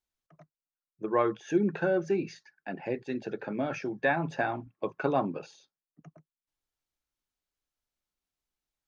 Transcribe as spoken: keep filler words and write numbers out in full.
The road soon curves east and heads into the commercial downtown of Columbus.